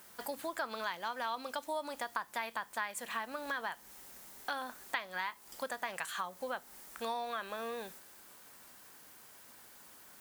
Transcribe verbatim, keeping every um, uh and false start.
กูพูดกับมึงหลายรอบแล้วว่ามึงก็พูดว่ามึงจะตัดใจตัดใจสุดท้ายมึงมาแบบเออแต่งแล้วกูจะแต่งกับเขากูแบบงงอ่ะมึง